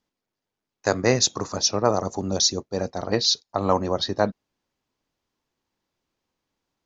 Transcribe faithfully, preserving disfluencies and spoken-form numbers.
També és professora de la Fundació Pere Tarrés en la Universitat